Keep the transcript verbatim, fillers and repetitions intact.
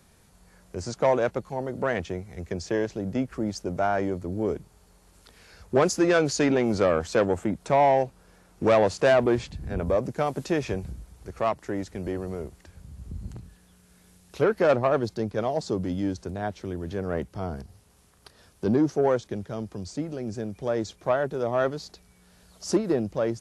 This is called epicormic branching and can seriously decrease the value of the wood. Once the young seedlings are several feet tall, well established, and above the competition, the crop trees can be removed. Clear-cut harvesting can also be used to naturally regenerate pine. The new forest can come from seedlings in place prior to the harvest, seed in place